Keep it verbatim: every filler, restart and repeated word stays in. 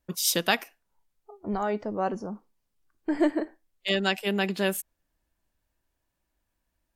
Ci się, tak? No i to bardzo. Jednak, jednak jazz.